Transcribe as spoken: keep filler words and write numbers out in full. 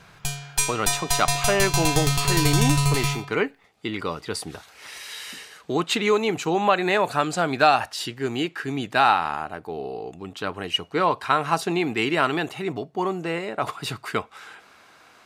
오늘은 청취자 팔공공팔 님이 보내주신 글을 읽어드렸습니다. 오칠이오 님 좋은 말이네요. 감사합니다. 지금이 금이다 라고 문자 보내주셨고요. 강하수님 내일이 안 오면 테리 못 보는데 라고 하셨고요.